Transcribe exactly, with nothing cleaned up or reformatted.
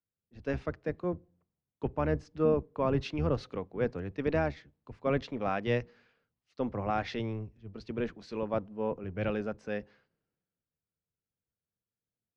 že to je fakt jako kopanec do koaličního rozkroku. Je to, že ty vydáš v koaliční vládě v tom prohlášení, že prostě budeš usilovat o liberalizaci.